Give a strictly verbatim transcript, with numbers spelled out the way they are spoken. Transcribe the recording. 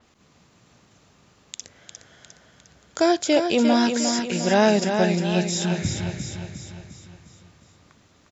Катя и Макс играют в больницу.